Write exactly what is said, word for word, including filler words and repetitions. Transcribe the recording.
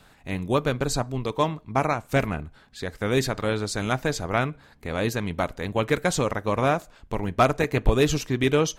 en webempresa.com barra Fernan. Si accedéis a través de ese enlace sabrán que vais de mi parte. En cualquier caso, recordad por mi parte que podéis suscribiros